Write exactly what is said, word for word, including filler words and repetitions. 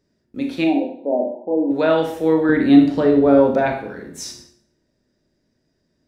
mechanics that play well forward and play well backwards.